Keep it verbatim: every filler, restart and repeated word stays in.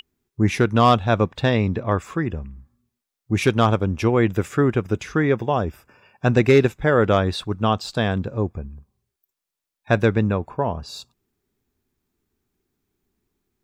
We should not have obtained our freedom. We should not have enjoyed the fruit of the tree of life, and the gate of paradise would not stand open, had there been no cross.